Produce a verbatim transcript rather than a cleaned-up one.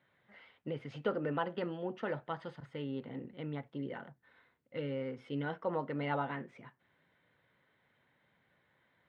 necesito que me marquen mucho los pasos a seguir en, en mi actividad. Eh, si no, es como que me da vagancia.